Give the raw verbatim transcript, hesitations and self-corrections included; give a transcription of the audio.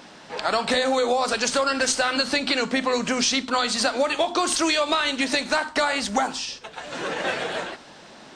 I don't care who it was, I just don't understand the thinking of people who do sheep noises. What, what goes through your mind? You think that guy's Welsh?